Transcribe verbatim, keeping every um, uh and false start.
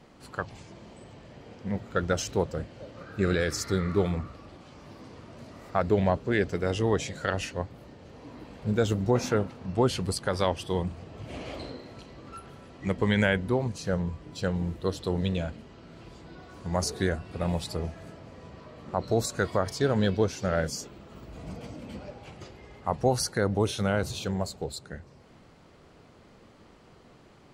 в как... ну, когда что-то является твоим домом. А дом АП это даже очень хорошо. И даже больше, больше бы сказал, что он напоминает дом, чем, чем то, что у меня в Москве. Потому что аповская квартира мне больше нравится. Аповская больше нравится, чем московская.